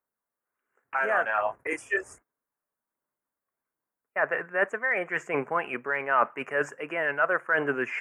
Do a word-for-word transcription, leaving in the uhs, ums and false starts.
I yeah. don't know. It's just... Yeah, th- that's a very interesting point you bring up, because, again, another friend of the